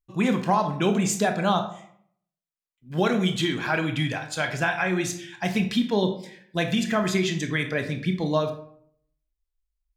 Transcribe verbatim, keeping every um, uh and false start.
we have a problem. Nobody's stepping up. What do we do? How do we do that? So, because I, I always, I think people, like these conversations are great, but I think people love